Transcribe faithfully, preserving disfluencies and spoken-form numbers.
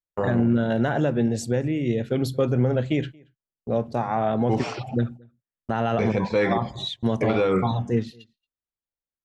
كان نقلة بالنسبة لي فيلم سبايدر مان الأخير اللي هو بتاع مالتي اوف. ده. لا لا لا، ده ما كان فاجر. توقعتش ما جامد قوي. توقعتش.